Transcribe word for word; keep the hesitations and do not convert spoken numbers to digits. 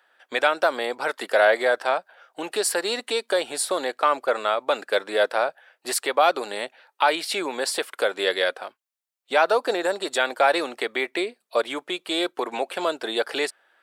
मेदांता में भर्ती कराया गया था। उनके शरीर के कई हिस्सों ने काम करना बंद कर दिया था, जिसके बाद उन्हें आईसीयू में शिफ्ट कर दिया गया था। यादव के निधन की जानकारी उनके बेटे और यूपी के पूर्व मुख्यमंत्री अखिलेश